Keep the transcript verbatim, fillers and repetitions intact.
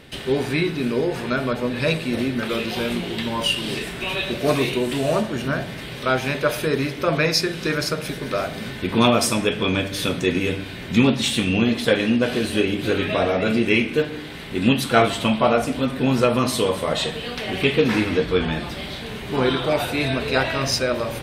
ouvir de novo, né? Nós vamos requerir, melhor dizendo, o nosso o condutor do ônibus, né? Para a gente aferir também se ele teve essa dificuldade. Né? E com relação ao depoimento que o senhor teria de uma testemunha que estaria num daqueles veículos ali parado à direita, e muitos carros estão parados enquanto que uns avançou a faixa. O que, que ele diz no depoimento? Bom, ele confirma que a cancela